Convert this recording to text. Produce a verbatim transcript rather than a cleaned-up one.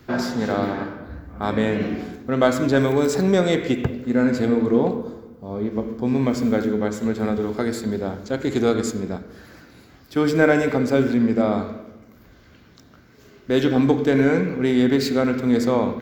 하시니라. 아멘. 오늘 말씀 제목은 생명의 빛이라는 제목으로 어, 이 본문 말씀 가지고 말씀을 전하도록 하겠습니다. 짧게 기도하겠습니다. 좋으신 하나님 감사드립니다. 매주 반복되는 우리 예배 시간을 통해서